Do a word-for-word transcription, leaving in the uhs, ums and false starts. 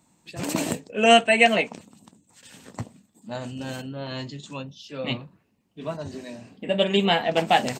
Lo pegang, Lek. Nah, nah, nah, just one shot. Nih. Gimana anjingnya? Kita berlima, eh berempat ya?